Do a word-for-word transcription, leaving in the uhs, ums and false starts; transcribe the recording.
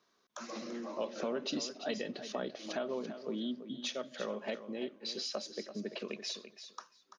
Authorities identified fellow employee Beecher Farrell Hackney as a suspect in the killings.